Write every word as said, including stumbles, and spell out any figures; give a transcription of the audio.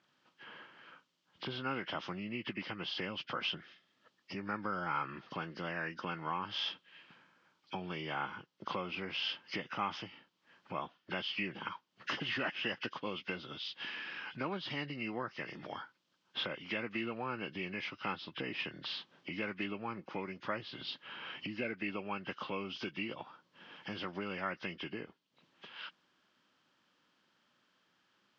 This is another tough one. You need to become a salesperson. You remember um, Glenn Glary, Glenn Ross? Only uh, closers get coffee? Well, that's you now, because you actually have to close business. No one's handing you work anymore. So you got to be the one at the initial consultations. You got to be the one quoting prices. You got to be the one to close the deal. And it's a really hard thing to do.